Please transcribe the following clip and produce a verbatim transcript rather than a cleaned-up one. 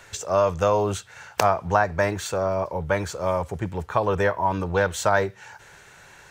Of those uh, black banks uh, or banks uh, for people of color there on the website.